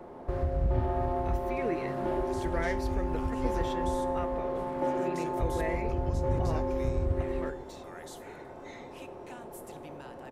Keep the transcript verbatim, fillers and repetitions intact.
Aphelion derives from the preposition apo, meaning away, off, apart.